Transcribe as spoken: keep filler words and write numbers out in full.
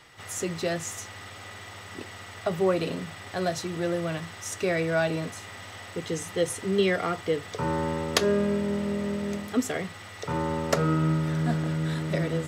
suggest avoiding unless you really want to scare your audience, which is this near octave. I'm sorry. There it is.